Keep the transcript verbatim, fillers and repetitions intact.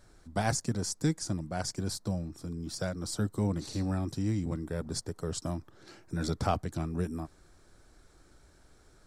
basket of sticks and a basket of stones, and you sat in a circle and it came around to you. You went and grabbed a stick or a stone, and there's a topic on written on.